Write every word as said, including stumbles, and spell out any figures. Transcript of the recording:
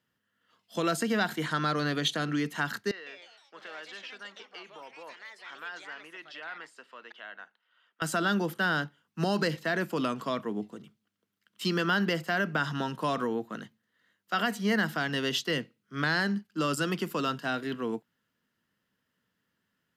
خلاصه که وقتی همه رو نوشتن روی تخته متوجه شدن که ای بابا همه از ضمیر جمع استفاده کردن. مثلا گفتن ما بهتر فلان کار رو بکنیم، تیم من بهتر بهمان کار رو بکنه. فقط یه نفر نوشته من لازمه که فلان تغییر رو بکنم.